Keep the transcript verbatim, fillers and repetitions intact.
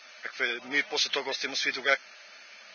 Dakle, mi posle toga ostavimo svi druga,